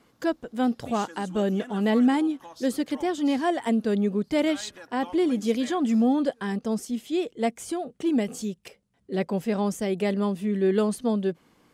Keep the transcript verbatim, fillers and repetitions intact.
COP vingt-trois à Bonn, en Allemagne, le secrétaire général António Guterres a appelé les dirigeants du monde à intensifier l'action climatique. La conférence a également vu le lancement de